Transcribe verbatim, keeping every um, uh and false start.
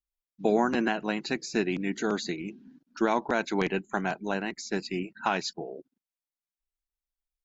Born in Atlantic City, New Jersey, Drell graduated from Atlantic City High School.